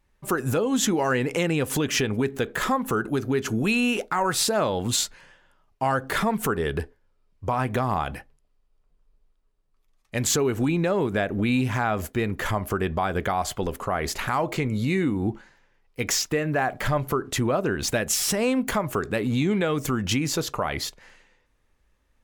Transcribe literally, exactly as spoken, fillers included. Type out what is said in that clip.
For those who are in any affliction with the comfort with which we ourselves are comforted by God. And so if we know that we have been comforted by the gospel of Christ, how can you extend that comfort to others? That same comfort that you know through Jesus Christ,